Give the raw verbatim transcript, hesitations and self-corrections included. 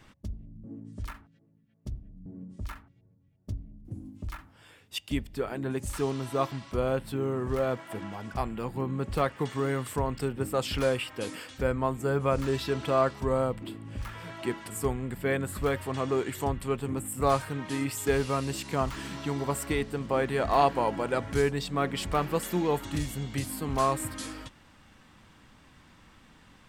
Ich geb dir eine Lektion in Sachen Battle Rap. Wenn man andere mit Taco Brain frontet, ist das schlecht, denn wenn man selber nicht im Tag rappt, gibt es ungefähr eine Swag von Hallo, ich fronte mit Sachen, die ich selber nicht kann. Junge, was geht denn bei dir ab? Aber da bin ich mal gespannt, was du auf diesem Beat so machst.